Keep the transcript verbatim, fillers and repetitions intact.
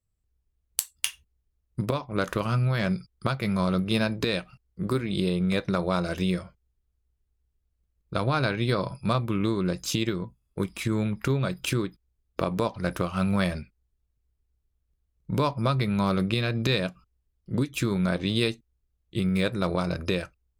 Bok latuke angwen ma kingolo gin adek gurye inget lawal aryo. Lawal aryo ma bulu lacido ocung tung acuc pa bok latuke angwen. Bok ma kingolo gin adek gucung aryec inget lawal adek.